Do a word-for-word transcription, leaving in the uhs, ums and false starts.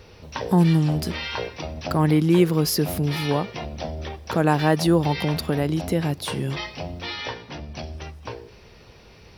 En ondes, quand les livres se font voix, quand la radio rencontre la littérature.